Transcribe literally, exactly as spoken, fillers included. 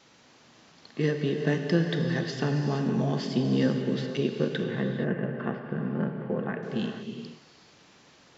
It'll be better to have someone more senior who's able to handle the customer politely.